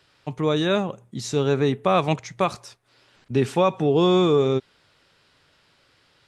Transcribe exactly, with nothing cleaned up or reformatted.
Employeur, ils se réveillent pas avant que tu partes. Des fois, pour eux, euh,